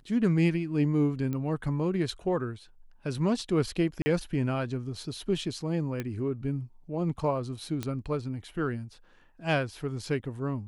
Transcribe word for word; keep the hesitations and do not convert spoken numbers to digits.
Jude immediately moved into more commodious quarters, as much to escape the espionage of the suspicious landlady who had been one cause of Sue's unpleasant experience, as for the sake of room.